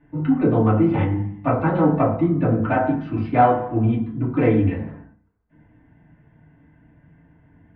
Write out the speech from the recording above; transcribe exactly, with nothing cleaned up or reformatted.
L'octubre del mateix any pertany al Partit Democràtic Social Unit d'Ucraïna.